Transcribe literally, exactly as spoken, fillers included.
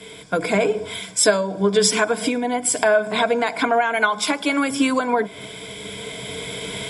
Okay, so we'll just have a few minutes of having that come around, and I'll check in with you when we're